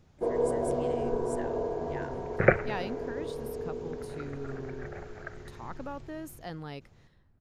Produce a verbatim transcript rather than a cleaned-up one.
differences meeting. So yeah. Yeah, I encourage this couple to talk about this and like